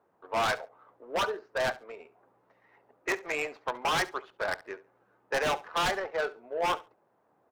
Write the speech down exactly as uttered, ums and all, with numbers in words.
revival. What does that mean? It means, from my perspective, that Al-Qaeda has morphed